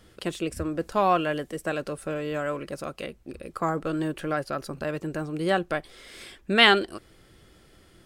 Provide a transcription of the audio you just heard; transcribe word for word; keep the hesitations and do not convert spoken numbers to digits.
kanske liksom betalar lite istället då för att göra olika saker. Carbon neutralize och allt sånt där. Jag vet inte ens om det hjälper. Men